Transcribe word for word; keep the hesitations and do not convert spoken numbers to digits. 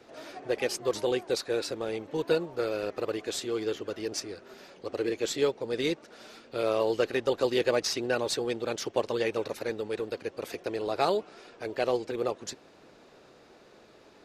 d'aquests dos delictes que se m'imputen, de prevaricació i desobediència. La prevaricació, com he dit, el decret d'alcaldia que vaig signar en el seu moment donant suport a la llei del referèndum era un decret perfectament legal, encara el Tribunal Constitucional